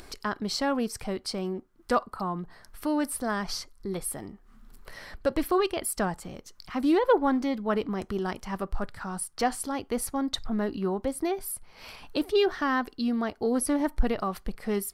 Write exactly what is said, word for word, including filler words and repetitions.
at michellereevescoaching.com forward slash listen. But before we get started, have you ever wondered what it might be like to have a podcast just like this one to promote your business? If you have, you might also have put it off because